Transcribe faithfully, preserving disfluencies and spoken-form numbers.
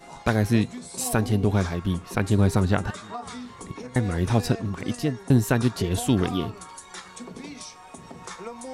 大概是三千多块台币，三千块上下台。哎，买一套衬，买一件衬衫就结束了耶。